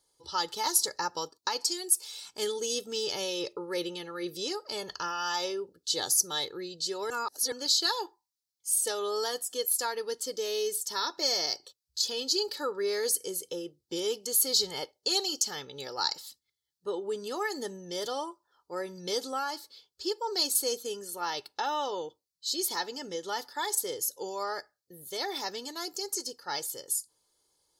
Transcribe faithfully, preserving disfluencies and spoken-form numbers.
Podcast or Apple iTunes and leave me a rating and a review, and I just might read your answer in the show. So let's get started with today's topic. Changing careers is a big decision at any time in your life. But when you're in the middle or in midlife, people may say things like, oh, she's having a midlife crisis, or they're having an identity crisis.